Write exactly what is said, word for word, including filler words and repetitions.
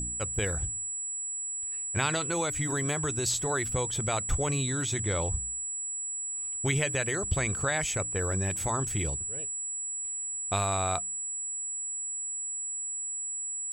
up there. And I don't know if you remember this story, folks, about twenty years ago. We had that airplane crash up there in that farm field. Right. Uh,